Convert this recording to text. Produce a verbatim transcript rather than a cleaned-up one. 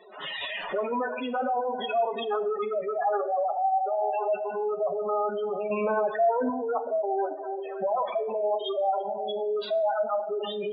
ونمكن لهم في الأرض ونري فرعون وهامان وجنودهما منهم ما كانوا يحذرون وأوحينا إلى أم موسى أن أرضعيه